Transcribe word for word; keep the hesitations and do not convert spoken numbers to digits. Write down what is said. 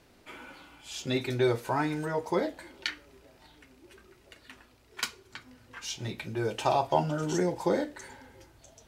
Sneak into a frame real quick. Sneak into a top on there real quick.